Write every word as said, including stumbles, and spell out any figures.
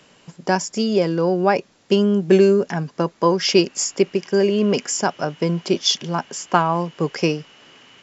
dusty yellow white pink blue and purple shades typically makes up A vintage style bouquet